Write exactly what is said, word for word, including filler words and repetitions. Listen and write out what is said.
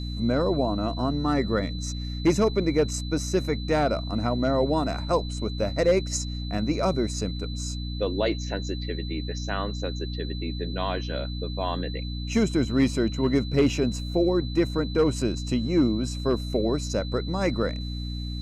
marijuana on migraines. He's hoping to get specific data on how marijuana helps with the headaches and the other symptoms. The light sensitivity, the sound sensitivity, the nausea, the vomiting. Schuster's research will give patients four different doses to use for four separate migraines.